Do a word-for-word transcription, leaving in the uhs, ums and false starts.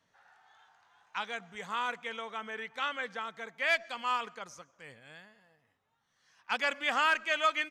अगर बिहार के लोग अमेरिका में जाकर के कमाल कर सकते हैं, अगर बिहार के लोग